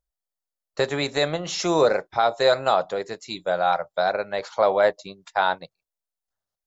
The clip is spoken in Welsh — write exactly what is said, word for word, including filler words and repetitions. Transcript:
Dydw i ddim yn siŵr pa ddiwrnod oedd y ti fel arfer yn ei chlywed hi'n canu.